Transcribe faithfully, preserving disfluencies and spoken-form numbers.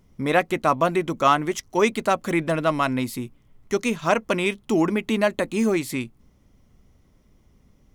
ਮੇਰਾ ਕਿਤਾਬਾਂ ਦੀ ਦੁਕਾਨ ਵਿੱਚ ਕੋਈ ਕਿਤਾਬ ਖ਼ਰੀਦਣ ਦਾ ਮਨ ਨਹੀਂ ਸੀ ਕਿਉਂਕਿ ਹਰ ਪਨੀਰ ਧੂੜ ਮਿੱਟੀ ਨਾਲ ਢੱਕੀ ਹੋਈ ਸੀ।